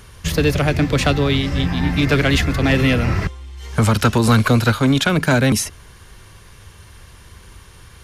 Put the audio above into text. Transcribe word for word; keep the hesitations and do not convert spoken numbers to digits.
Wtedy trochę tempo siadło i, i, i dograliśmy to na jeden jeden. Warta Poznań kontra Chojniczanka, remis.